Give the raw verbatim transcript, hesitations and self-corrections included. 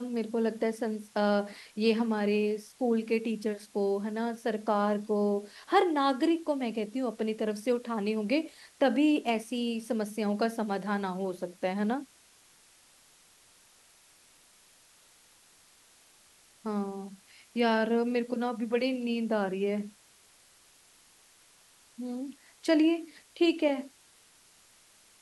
मेरे को लगता है संस, अ, ये हमारे स्कूल के टीचर्स को, है ना, सरकार को, हर नागरिक को मैं कहती हूँ अपनी तरफ से उठाने होंगे, तभी ऐसी समस्याओं का समाधान हो सकता है है ना। हाँ यार, मेरे को ना अभी बड़ी नींद आ रही है। हम्म। चलिए। ठीक है।